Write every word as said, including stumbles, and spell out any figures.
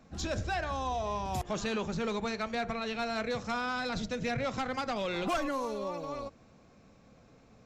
cero. Joselu, Joselu que puede cambiar para la llegada de Rioja. La asistencia de Rioja, remata gol. Bueno. Gol, gol, gol.